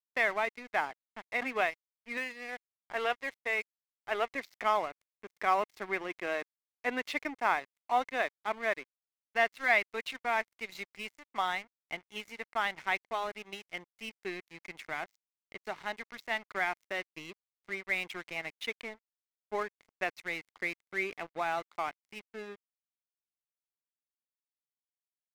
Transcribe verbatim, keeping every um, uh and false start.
there. Why do that? Anyway, I love their steak. I love their scallops. The scallops are really good. And the chicken thighs. All good. I'm ready. That's right. ButcherBox gives you peace of mind and easy to find high-quality meat and seafood you can trust. It's one hundred percent grass-fed beef, free-range organic chicken, pork that's raised crate-free, and wild-caught seafood.